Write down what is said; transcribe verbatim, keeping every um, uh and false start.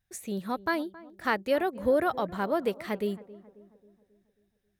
ସିଂହ ପାଇଁ ଖାଦ୍ୟର ଘୋର ଅଭାବ ଦେଖାଦେଇ